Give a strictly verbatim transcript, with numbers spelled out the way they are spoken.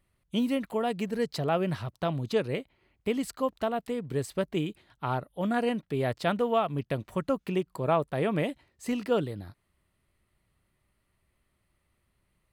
ᱤᱧᱨᱮᱱ ᱠᱚᱲᱟ ᱜᱤᱫᱽᱨᱟᱹ ᱪᱟᱞᱟᱣᱮᱱ ᱦᱟᱯᱛᱟ ᱢᱩᱪᱟᱹᱫ ᱨᱮ ᱴᱮᱞᱤᱥᱠᱳᱯ ᱛᱟᱞᱟᱛᱮ ᱵᱨᱤᱦᱚᱥᱯᱚᱛᱤ ᱟᱨ ᱚᱱᱟᱨᱮᱱ ᱯᱮᱭᱟ ᱪᱟᱸᱫᱳᱣᱟᱜ ᱢᱤᱫᱴᱟᱝ ᱯᱷᱳᱴᱳ ᱠᱞᱤᱠ ᱠᱚᱨᱟᱣ ᱛᱟᱭᱚᱢᱮ ᱥᱤᱞᱜᱟᱹᱣ ᱞᱮᱱᱟ ᱾